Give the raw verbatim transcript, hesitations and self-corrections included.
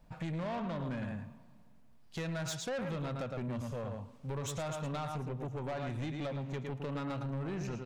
ταπεινώνομαι και να σπέβδω να ταπεινωθώ μπροστά στον άνθρωπο που έχω βάλει δίπλα μου και που τον αναγνωρίζω